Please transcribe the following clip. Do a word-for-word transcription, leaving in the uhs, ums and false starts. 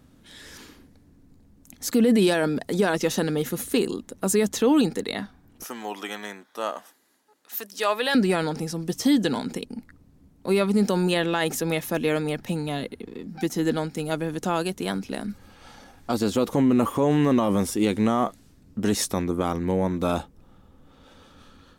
Skulle det göra, göra att jag känner mig fulfilled? Alltså jag tror inte det. Förmodligen inte. För att jag vill ändå göra någonting som betyder någonting. Och jag vet inte om mer likes och mer följare och mer pengar betyder någonting överhuvudtaget egentligen. Alltså jag tror att kombinationen av ens egna bristande välmående